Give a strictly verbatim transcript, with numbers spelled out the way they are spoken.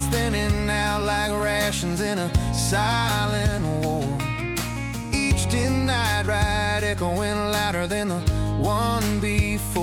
thinning out like rations in a silent war. Each denied ride echoing louder than the one before.